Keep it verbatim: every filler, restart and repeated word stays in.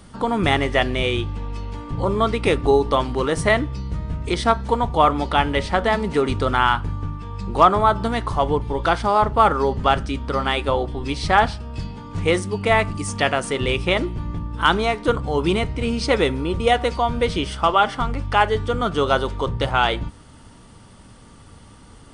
কোনো ম্যানেজার নেই। অন্যদিকে গৌতম বলেছেন, এসব কোনো কর্মকাণ্ডের সাথে আমি জড়িত না। গণমাধ্যমে খবর প্রকাশ হওয়ার পর রোববার চিত্রনায়িকা অপু বিশ্বাস ফেসবুকে এক স্ট্যাটাসে লেখেন, আমি একজন অভিনেত্রী হিসেবে মিডিয়াতে কম বেশি সবার সঙ্গে কাজের জন্য যোগাযোগ করতে হয়।